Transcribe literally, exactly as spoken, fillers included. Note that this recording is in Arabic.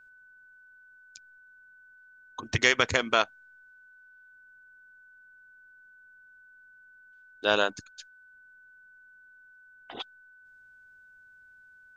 كنت جايبه كام بقى؟ لا لا انت.